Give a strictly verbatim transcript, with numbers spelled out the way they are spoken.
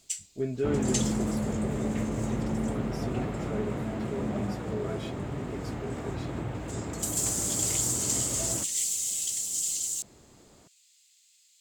When doing this exploration, exploitation.